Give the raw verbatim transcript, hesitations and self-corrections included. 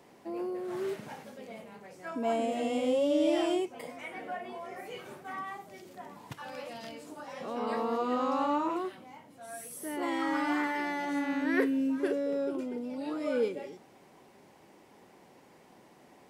Make